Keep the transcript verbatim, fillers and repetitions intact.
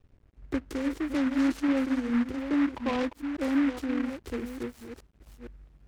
The cases are usually in different courts than jury cases.